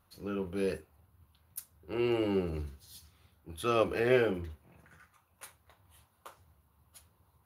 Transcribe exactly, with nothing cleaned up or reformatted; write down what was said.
a little bit. Mmm. What's up, M?